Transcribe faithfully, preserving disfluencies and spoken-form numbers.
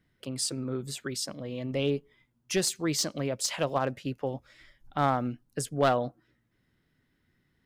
making some moves recently, and they just recently upset a lot of people um, as well.